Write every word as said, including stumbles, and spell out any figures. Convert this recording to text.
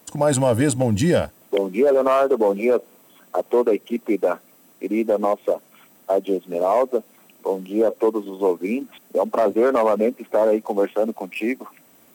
Mais uma vez, bom dia. Bom dia, Leonardo. Bom dia a toda a equipe da querida nossa Rádio Esmeralda. Bom dia a todos os ouvintes. É um prazer novamente estar aí conversando contigo.